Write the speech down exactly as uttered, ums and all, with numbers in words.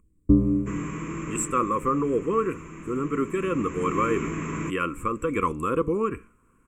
I stedet for nåvår kunne en bruke rennebårveiv, i alle fall til grannere bår.